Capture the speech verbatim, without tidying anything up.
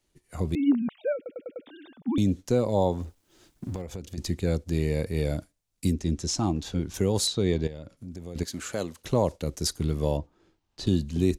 har vi inte av bara för att vi tycker att det är inte intressant. För, för oss så är det, det var liksom självklart att det skulle vara tydligt